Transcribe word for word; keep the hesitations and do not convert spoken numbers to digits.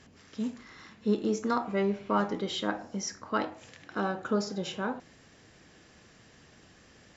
okay he is not very far to the shark he's quite uh close to the shark